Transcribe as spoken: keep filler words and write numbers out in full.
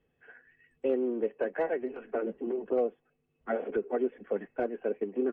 en destacar aquellos establecimientos agropecuarios y forestales argentinos